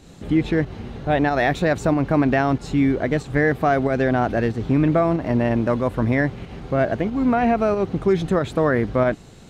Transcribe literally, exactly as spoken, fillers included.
future. Right now they actually have someone coming down to, I guess, verify whether or not that is a human bone, and then they'll go from here. But I think we might have a little conclusion to our story. But